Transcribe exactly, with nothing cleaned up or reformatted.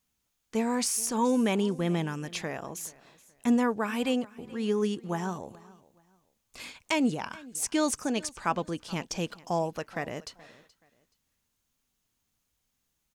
There are so many women on the trails, and they're riding really well. And yeah, skills clinics probably can't take all the credit.